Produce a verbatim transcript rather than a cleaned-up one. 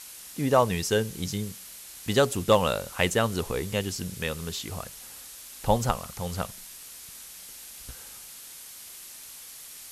遇到女生已经比较主动了，还这样子回，应该就是没有那么喜欢。通常啦，通常。